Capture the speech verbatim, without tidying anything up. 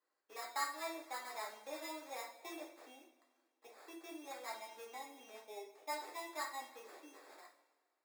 La parole est à Madame Bérangère Pelletier, pour soutenir l'amendement numéro trois cent quarante-six.